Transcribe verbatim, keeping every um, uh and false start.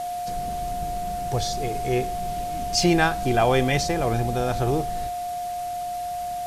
pues eh, eh, China y la O M S, la Organización Mundial de la Salud,